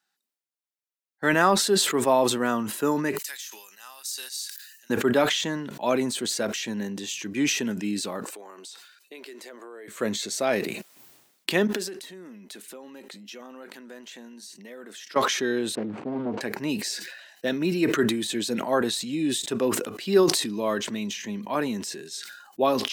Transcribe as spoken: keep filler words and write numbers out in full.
Her analysis revolves around filmic textual analysis and the production, audience reception, and distribution of these art forms in contemporary French society. Kemp is attuned to filmic genre conventions, narrative structures, and formal techniques that media producers and artists use to both appeal to large mainstream audiences while